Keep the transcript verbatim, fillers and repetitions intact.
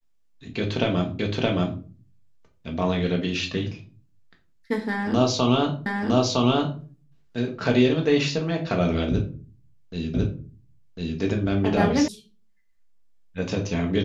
Götüremem, götüremem. Ya bana göre bir iş değil. Hı hı. Ondan sonra ondan sonra e, kariyerimi değiştirmeye karar verdim. E, dedim ben bir daha Önemli bir. evet evet yani